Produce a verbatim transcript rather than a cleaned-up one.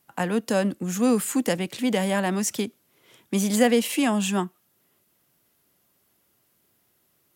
à l'automne ou jouer au foot avec lui derrière la mosquée. Mais ils avaient fui en juin.